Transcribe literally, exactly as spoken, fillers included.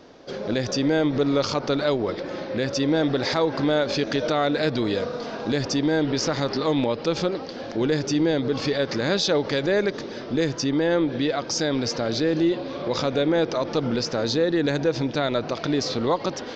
الاهتمام بالخط الأول، الاهتمام بالحوكمة في قطاع الأدوية، الاهتمام بصحة الأم والطفل، والاهتمام بالفئات الهشة، وكذلك الاهتمام بأقسام الاستعجالي وخدمات الطب الاستعجالي. الهدف متاعنا التقليص في الوقت.